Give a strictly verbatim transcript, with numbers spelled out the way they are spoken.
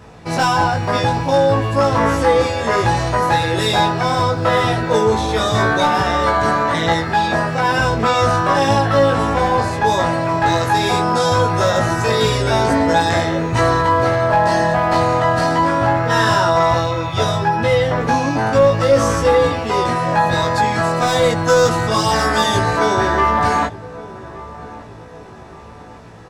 I came home from sailing, sailing on that ocean wide, and he found his fair and false one was another sailor's bride. Now young men who go a-sailing for to fight the foreign foe,